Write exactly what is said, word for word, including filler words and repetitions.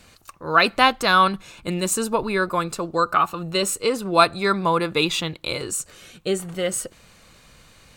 Write that down, and this is what we are going to work off of. This is what your motivation is. Is this